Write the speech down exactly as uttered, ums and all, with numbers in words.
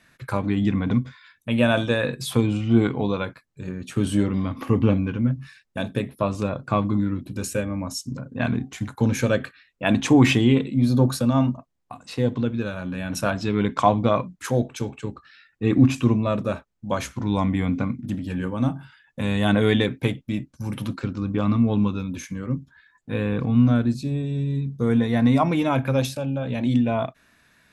bir kavgaya girmedim. E, genelde sözlü olarak e, çözüyorum ben problemlerimi. Yani pek fazla kavga gürültü de sevmem aslında. Yani çünkü konuşarak yani çoğu şeyi yüzde doksanın şey yapılabilir herhalde. Yani sadece böyle kavga çok çok çok e, uç durumlarda başvurulan bir yöntem gibi geliyor bana. E, yani öyle pek bir vurdulu kırdılı bir anım olmadığını düşünüyorum. E, onun harici böyle yani ama yine arkadaşlarla yani illa